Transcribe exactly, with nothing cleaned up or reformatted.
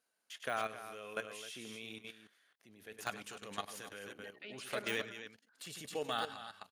s lepšími tými vecami, čo to má v sebe. Už fakt neviem, či ti pomáha.